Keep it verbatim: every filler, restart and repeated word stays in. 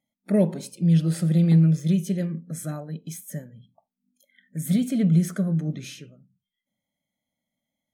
Пропасть между современным зрителем, залой и сценой. Зрители близкого будущего.